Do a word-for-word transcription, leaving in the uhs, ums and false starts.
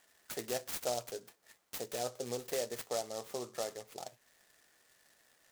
To get started, check out the multi-edit grammar for Dragonfly.